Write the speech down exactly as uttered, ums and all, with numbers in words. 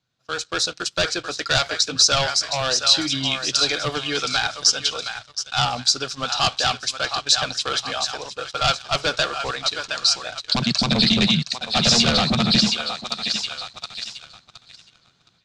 first-person perspective, but the graphics themselves are a two D, it's like an overview of the map, essentially. Um, so they're from a top-down perspective, which kind of throws me off a little bit, but I've, I've got that recording too, I've never seen that.